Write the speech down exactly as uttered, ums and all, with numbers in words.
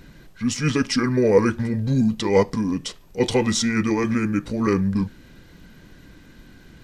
Je suis actuellement avec mon bou thérapeute, en train d'essayer de régler mes problèmes de